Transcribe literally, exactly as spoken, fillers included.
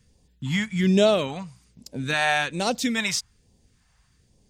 You you know that not too many